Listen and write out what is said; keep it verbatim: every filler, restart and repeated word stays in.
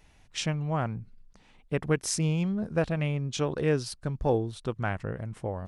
Section one. It would seem that an angel is composed of matter and form.